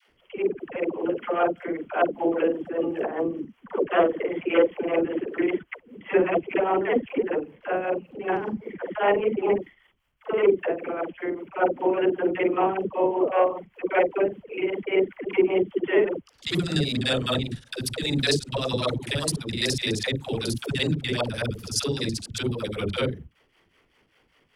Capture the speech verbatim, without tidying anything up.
few people with drive-through borders and, and put those S E S members at risk to have to go and rescue them. So, you know, if I say anything, it's please don't drive through borders and be mindful of the great work the S E S continues to do. Given the amount of money that's been invested by the local council at the S E S headquarters for them to be able to have the facilities to do what they've got to do.